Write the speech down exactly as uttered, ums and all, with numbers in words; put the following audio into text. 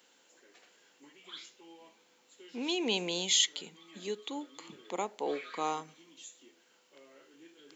мимимишки ютуб про паука